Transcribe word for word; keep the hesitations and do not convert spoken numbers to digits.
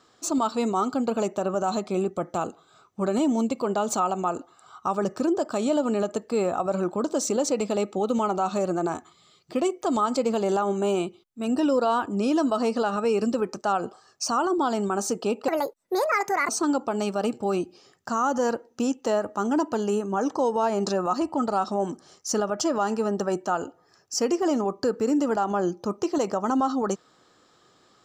இலவசமாகவே மாங்கன்றுகளை தருவதாக கேள்விப்பட்டாள். உடனே முந்திக் கொண்டாள் சாலம்மாள். அவளுக்கு இருந்த கையளவு நிலத்துக்கு அவர்கள் கொடுத்த சில செடிகளே போதுமானதாக இருந்தன. கிடைத்த மாஞ்செடிகள் எல்லாமுமே மெங்களூரா நீலம் வகைகளாகவே இருந்து விட்டதால் சாலம்மாளின் மனசு கேட்கவில்லை. அரசாங்க பண்ணை வரை போய் காதர், பீத்தர், பங்கனப்பள்ளி, மல்கோவா என்று வகை கொன்றாகவும் சிலவற்றை வாங்கி வந்து வைத்தாள். செடிகளின் ஒட்டு பிரிந்து விடாமல் தொட்டிகளை கவனமாக உடை